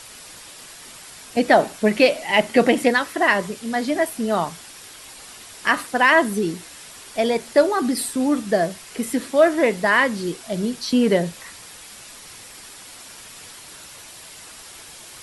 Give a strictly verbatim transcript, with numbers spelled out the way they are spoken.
Então, porque é porque eu pensei na frase. Imagina assim, ó, a frase ela é tão absurda que se for verdade é mentira.